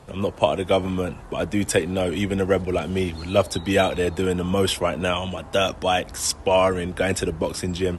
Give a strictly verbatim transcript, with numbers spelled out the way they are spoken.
I'm not part of the government, but I do take note. Even a rebel like me would love to be out there doing the most right now on my dirt bike, sparring, going to the boxing gym.